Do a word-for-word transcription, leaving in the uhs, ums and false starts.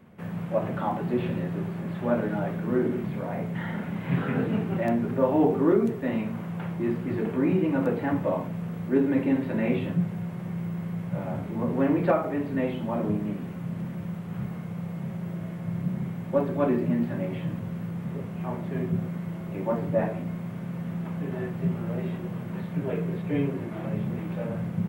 what the composition is. It's, it's whether or not it grooves, right? And the whole groove thing is, is a breathing of a tempo, rhythmic intonation. Uh, when we talk of intonation, what do we mean? What, what is intonation? On tune. Okay, what does that mean? It's in relation, like the strings in relation to each other.